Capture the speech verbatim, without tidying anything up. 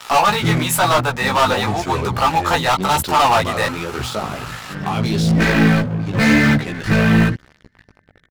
ಅವರಿಗೆ ಮೀಸಲಾದ ದೇವಾಲಯವು ಒಂದು ಪ್ರಮುಖ ಯಾತ್ರಾ ಸ್ಥಳವಾಗಿದೆ.